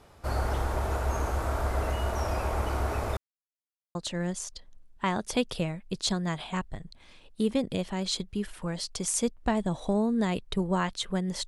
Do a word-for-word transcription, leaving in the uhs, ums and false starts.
Culturist, I'll take care it shall not happen, even if I should be forced to sit by the whole night to watch when the